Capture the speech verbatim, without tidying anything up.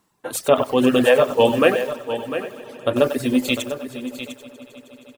इसका अपोजिट हो जाएगा ऑगमेंट, ऑगमेंट मतलब किसी भी चीज का किसी भी चीज